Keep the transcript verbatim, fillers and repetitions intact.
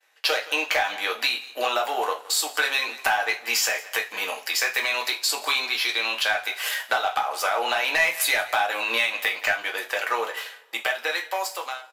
cioè in cambio di un lavoro supplementare di sette minuti, sette minuti su quindici rinunciati dalla pausa. Una inezia, pare un niente in cambio del terrore di perdere il posto, ma